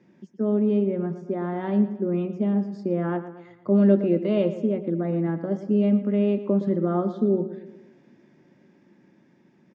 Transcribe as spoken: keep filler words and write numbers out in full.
historia y demasiada influencia en la sociedad, como lo que yo te decía, que el vallenato ha siempre conservado su